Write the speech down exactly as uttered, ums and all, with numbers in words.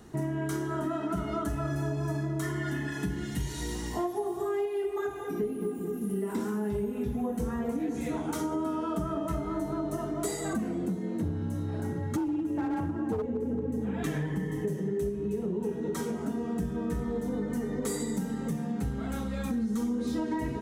Ôi mắt tình lại buồn hay sao, khi ta đã quên đời yêu.